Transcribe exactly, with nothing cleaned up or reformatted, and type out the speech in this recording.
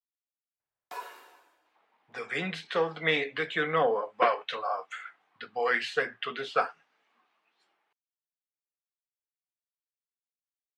The wind told me that you know about love, the boy said to the sun.